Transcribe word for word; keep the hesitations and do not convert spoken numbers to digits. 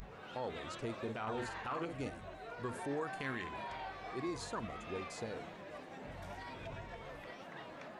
Always take the barrels out of game before carrying it. It is so much weight saved.